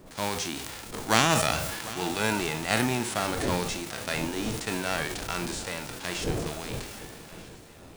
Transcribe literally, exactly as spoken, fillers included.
pharmacology, but rather will learn the anatomy and pharmacology that they need to know to understand the patient of the week.